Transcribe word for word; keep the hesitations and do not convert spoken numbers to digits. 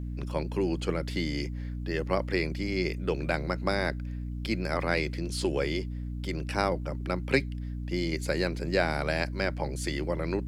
ของครูชลธีโดยเฉพาะเพลงที่โด่งดังมากๆกินอะไรถึงสวยกินข้าวกับน้ำพริกที่สายันสัญญาและแม่ผ่องศรีวรนุช